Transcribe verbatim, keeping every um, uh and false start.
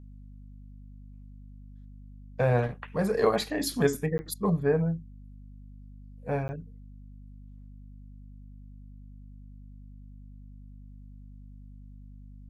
É, mas eu acho que é isso mesmo, você tem que absorver, né? É,